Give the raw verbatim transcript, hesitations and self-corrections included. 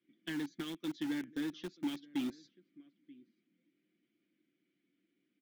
and is now considered a delicious must-piece.